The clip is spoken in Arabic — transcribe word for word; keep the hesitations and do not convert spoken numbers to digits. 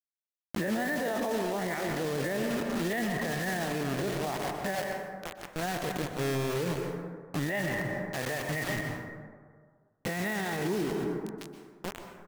لما نزل قول الله عز وجل لن تنالوا البر حتى ما تحبون، لن أداة نفي، تنالوا